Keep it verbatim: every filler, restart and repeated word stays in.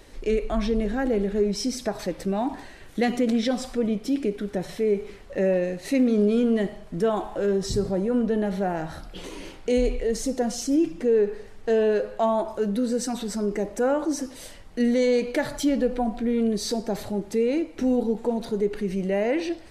Et en général, elles réussissent parfaitement. L'intelligence politique est tout à fait euh, féminine dans euh, ce royaume de Navarre. Et euh, c'est ainsi que, euh, en douze cent soixante-quatorze, les quartiers de Pampelune sont affrontés pour ou contre des privilèges.